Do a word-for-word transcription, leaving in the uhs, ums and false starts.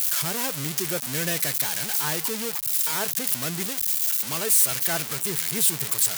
खराब नीतिगत निर्णयका कारण आएको यो आर्थिक मन्दीले मलाई सरकारप्रति रिस उठेको छ।